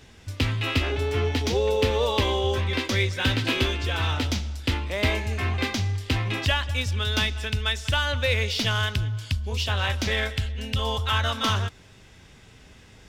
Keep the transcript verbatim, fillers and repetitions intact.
Oh, give praise unto Jah. Hey, Jah is my light and my salvation. Who shall I fear? No other man.